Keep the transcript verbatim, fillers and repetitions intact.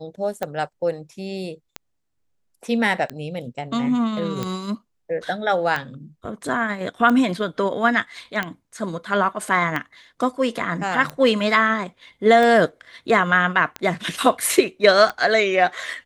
ลงโทษสำหรับคนที่ที่มาแบบนี้เหมือนกันนะอือหืเอออเออต้องระวังเข้าใจความเห็นส่วนตัวอ้วนอะอย่างสมมติทะเลาะกับแฟนอะก็คุยกันถ้าค่ะคุยไม่ได้เลิกอย่ามาแบบอย่ามาท็อกซิกเยอะอะไรอย่างเงี้ย